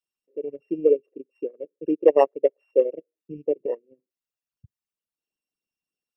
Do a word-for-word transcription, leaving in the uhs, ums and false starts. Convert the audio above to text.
per una singola iscrizione ritrovato da Xer in Borgogna.